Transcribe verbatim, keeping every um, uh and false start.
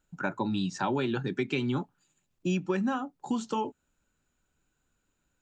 comprar con mis abuelos de pequeño. Y pues nada, justo